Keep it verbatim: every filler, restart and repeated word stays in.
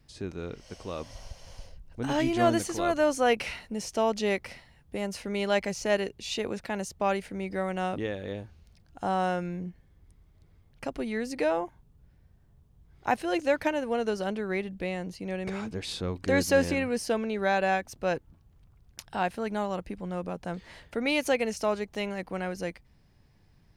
to the, the club? When did uh, you, you know, this is club? One of those like nostalgic bands for me. Like I said, it shit was kind of spotty for me growing up. Yeah, yeah. Um, a couple years ago, I feel like they're kind of one of those underrated bands. You know what I mean? God, they're so good. They're associated man. with so many rad acts, but uh, I feel like not a lot of people know about them. For me, it's like a nostalgic thing. Like when I was like